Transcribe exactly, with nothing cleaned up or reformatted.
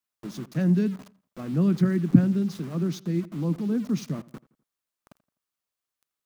It's attended by military dependents and other state and local infrastructure.